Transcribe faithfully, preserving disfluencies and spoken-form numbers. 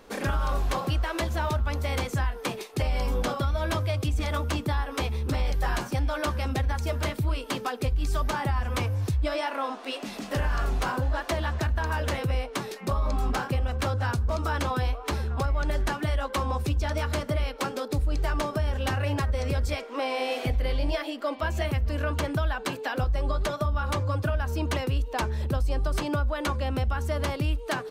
Rompo, quítame el sabor para interesarte. Tengo todo lo que quisieron quitarme. Meta, siendo lo que en verdad siempre fui. Y para el que quiso pararme, yo ya rompí. Trampa, jugaste las cartas al revés. Bomba que no explota, bomba no es. Muevo en el tablero como ficha de ajedrez. Cuando tú fuiste a mover, la reina te dio checkmate. Entre líneas y compases estoy rompiendo la pista. Lo tengo todo bajo control a simple vista. Lo siento si no es bueno que me pase de lista.